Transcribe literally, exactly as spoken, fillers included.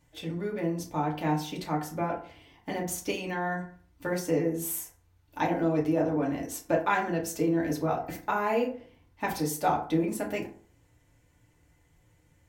In Ruben's podcast, she talks about an abstainer versus, I don't know what the other one is, but I'm an abstainer as well. If I have to stop doing something,